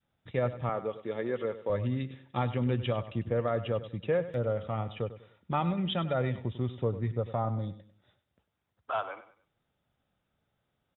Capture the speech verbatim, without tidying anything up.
خیلی از پرداختی‌های رفاهی از جمله جاب کیپر و جاب سیکر ارائه خواهد شد. ممنون میشم در این خصوص توضیح بفرمایید. بله.